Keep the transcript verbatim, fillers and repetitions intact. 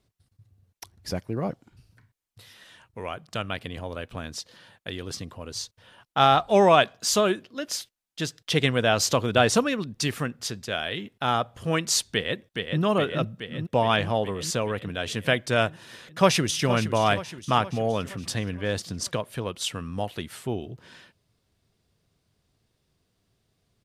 Exactly right. All right. Don't make any holiday plans. Uh, you're listening, Qantas. Uh, all right. So let's just check in with our stock of the day. Something a little different today. Uh, PointsBet, bet, not bet, a, a bet, buy, bet, hold, bet, or a sell bet, recommendation. In fact, uh, Koshy was joined Koshy by was, was, Mark Koshy Morland was, from Team Invest and Scott Phillips from Motley Fool.